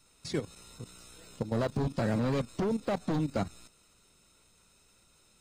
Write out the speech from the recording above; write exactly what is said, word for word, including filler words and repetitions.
Tomó la punta, ganó de punta a punta.